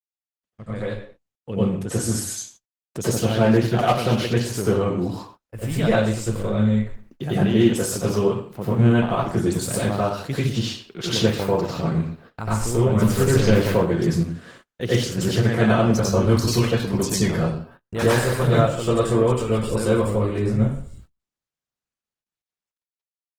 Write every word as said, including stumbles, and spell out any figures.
Okay. Und das ist das, das ist wahrscheinlich mit Abstand schlechteste Hörbuch. Widerlichste vor allem. Ja, nee, das, also von Hören abgesehen, das ist einfach richtig schlecht vorgetragen. Ach so, und das wird schlecht vorgelesen. Echt, also ich habe keine Ahnung, dass man Hörbuch so schlecht produzieren kann. Ja, das ist von der Charlotte Roach, oder habe ich auch selber vorgelesen, ne?